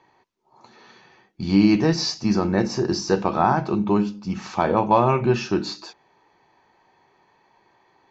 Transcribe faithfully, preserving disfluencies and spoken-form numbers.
Jedes dieser Netze ist separat und durch die Firewall geschützt.